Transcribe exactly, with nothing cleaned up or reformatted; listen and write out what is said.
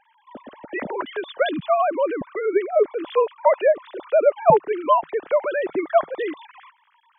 People should spend time on improving open source projects instead of helping market-dominating companies.